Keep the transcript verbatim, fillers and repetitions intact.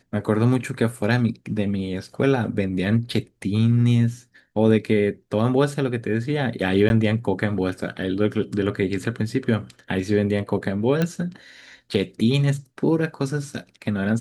Me acuerdo mucho que afuera de mi, de mi escuela vendían chetines o de que todo en bolsa, lo que te decía, y ahí vendían coca en bolsa. Ahí lo que- de lo que dijiste al principio, ahí sí vendían coca en bolsa, chetines, puras cosas que no eran